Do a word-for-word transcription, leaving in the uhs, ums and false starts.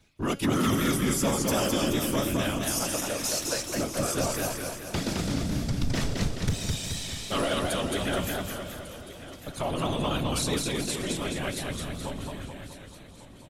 Rookie Rookie is on time on your front now. Alright, alright, I'll pick it up. I call him on the line, I'll see if they can scream my guy.